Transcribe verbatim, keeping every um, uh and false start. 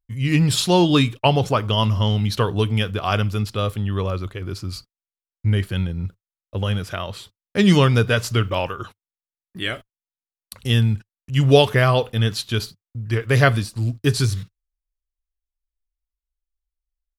you, and you slowly, almost like Gone Home, you start looking at the items and stuff, and you realize, okay, this is Nathan and Elena's house. And you learn that that's their daughter. Yeah. And you walk out, and it's just, they have this, it's this